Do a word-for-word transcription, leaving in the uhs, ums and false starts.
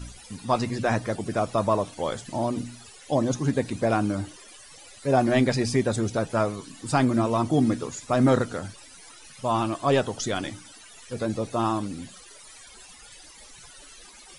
varsinkin sitä hetkeä, kun pitää ottaa valot pois. On, on joskus itsekin pelännyt, pelännyt, enkä siis siitä syystä, että sängyn alla on kummitus tai mörkö, vaan ajatuksiani. Joten tota,